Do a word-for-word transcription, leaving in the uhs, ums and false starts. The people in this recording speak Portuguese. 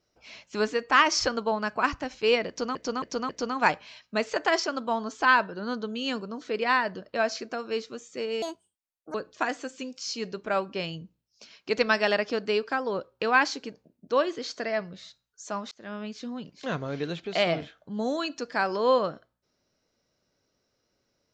Se você tá achando bom na quarta-feira, tu não, tu, não, tu, não, tu não vai. Mas se você tá achando bom no sábado, no domingo, num feriado, eu acho que talvez você faça sentido pra alguém. Porque tem uma galera que odeia o calor. Eu acho que dois extremos são extremamente ruins. É, a maioria das pessoas. É, muito calor